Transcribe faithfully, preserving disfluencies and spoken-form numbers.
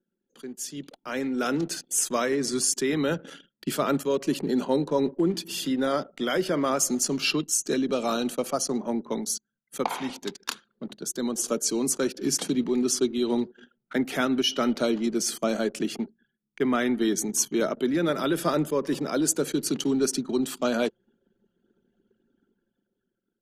Prinzip ein Land, zwei Systeme, die Verantwortlichen in Hongkong und China gleichermaßen zum Schutz der liberalen Verfassung Hongkongs verpflichtet. Und das Demonstrationsrecht ist für die Bundesregierung ein Kernbestandteil jedes freiheitlichen Gemeinwesens. Wir appellieren an alle Verantwortlichen, alles dafür zu tun, dass die Grundfreiheit